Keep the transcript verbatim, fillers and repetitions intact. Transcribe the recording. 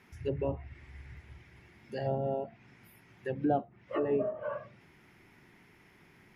the the the black plague.